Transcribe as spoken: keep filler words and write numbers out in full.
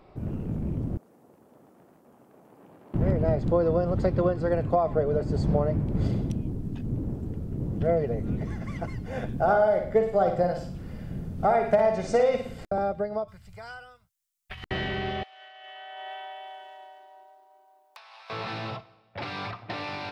Very nice. Boy, the wind looks like the winds are going to cooperate with us this morning. Very nice. All right, good flight, Dennis. All right, pads are safe. Uh, bring them up if you got them.